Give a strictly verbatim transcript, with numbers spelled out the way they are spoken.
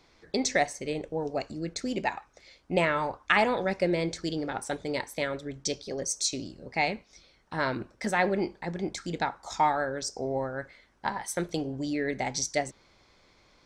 interested in or what you would tweet about. Now, I don't recommend tweeting about something that sounds ridiculous to you, okay? Um, because I wouldn't, I wouldn't tweet about cars or uh, something weird that just doesn't